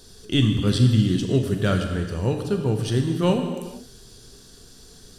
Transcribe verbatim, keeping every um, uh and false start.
in Brazilië is ongeveer duizend meter hoogte boven zeeniveau.